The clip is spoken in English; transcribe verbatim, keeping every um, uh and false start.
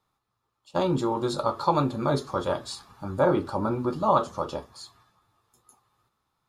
Change orders are common to most projects, and very common with large projects.